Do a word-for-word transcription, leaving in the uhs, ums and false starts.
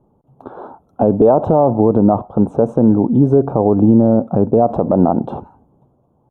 Alberta wurde nach Prinzessin Luise Caroline Alberta benannt.